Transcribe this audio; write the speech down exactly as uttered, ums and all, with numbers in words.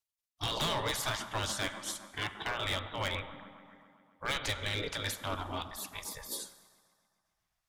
Although research projects are currently ongoing, relatively little is known about the species.